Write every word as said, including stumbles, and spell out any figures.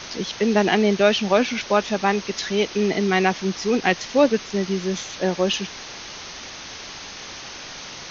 Ich bin dann an den Deutschen Rollstuhlsportverband getreten in meiner Funktion als Vorsitzende dieses äh, Rollstuhl